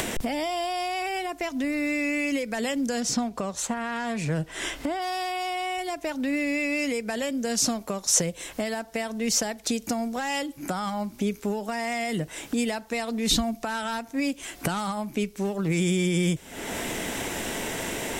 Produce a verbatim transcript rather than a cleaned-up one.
Elle a perdu les baleines de son corsage. Elle a perdu les baleines de son corset. Elle a perdu sa petite ombrelle, tant pis pour elle. Il a perdu son parapluie, tant pis pour lui.